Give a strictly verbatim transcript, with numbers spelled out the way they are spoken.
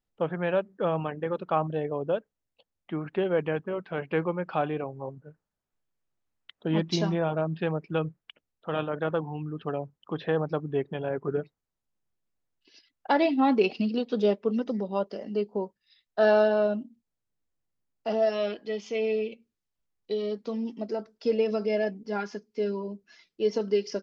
तो फिर मेरा मंडे को तो काम रहेगा उधर। ट्यूसडे वेडनेसडे और थर्सडे को मैं खाली रहूंगा उधर। तो ये तीन अच्छा। दिन आराम से मतलब थोड़ा लग रहा था घूम लूँ थोड़ा। कुछ है मतलब देखने लायक उधर? अरे हाँ, देखने के लिए तो जयपुर में तो बहुत है। देखो, आ, जैसे अ, तुम मतलब किले वगैरह जा सकते हो, ये सब देख